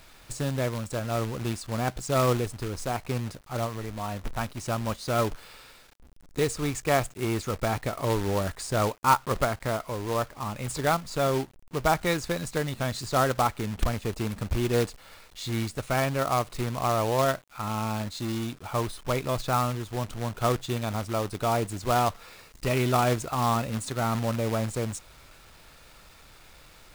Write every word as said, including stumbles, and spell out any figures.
Listen, everyone's downloaded at least one episode. Listen to a second. I don't really mind, but thank you so much. So this week's guest is Rebecca O'Rourke. So at Rebecca O'Rourke on Instagram. So Rebecca's fitness journey kind of she started back in twenty fifteen and competed. She's the founder of Team R O R and she hosts weight loss challenges, one-to-one coaching, and has loads of guides as well. Daily lives on Instagram Monday, Wednesday and